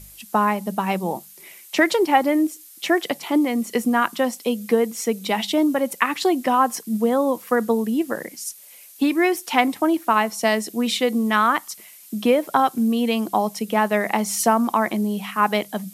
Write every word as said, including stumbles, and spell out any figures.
by the Bible. Church attendance, church attendance is not just a good suggestion, but it's actually God's will for believers. Hebrews ten twenty-five says we should not give up meeting altogether as some are in the habit of